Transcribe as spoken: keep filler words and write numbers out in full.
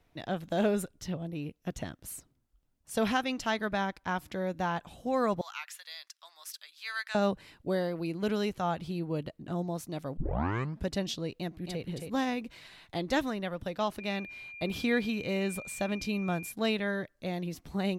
of those twenty attempts. So having Tiger back after that horrible accident almost a year ago, where we literally thought he would almost never potentially amputate, amputate his leg and definitely never play golf again. And here he is seventeen months later, and he's playing